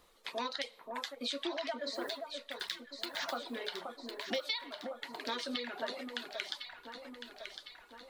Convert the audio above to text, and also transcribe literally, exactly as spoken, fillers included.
Rentrez, rentrez. Et surtout, regarde le sol. Je crois qu'il m'a aidé. Mais ferme. Non, c'est moi, il m'a pas aidé.